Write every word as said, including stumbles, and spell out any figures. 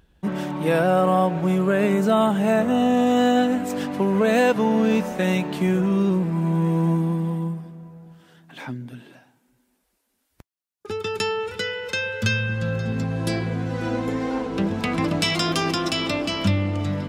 Ya Rabb, we raise our hands, forever we thank you. Alhamdulillah.